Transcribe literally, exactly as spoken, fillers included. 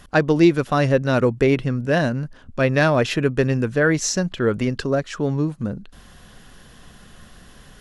I believe if I had not obeyed him then, by now I should have been in the very center of the intellectual movement.